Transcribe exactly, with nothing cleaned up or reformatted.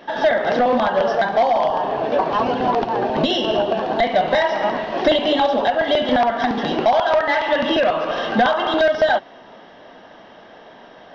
serve as role models at all. Be like the best Filipinos who ever lived in our country. All our national heroes. Love it in yourself.